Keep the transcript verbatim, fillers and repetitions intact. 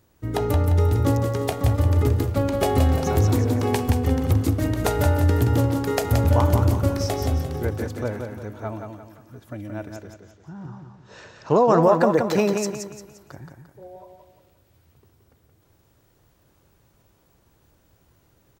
Hello and welcome to King's.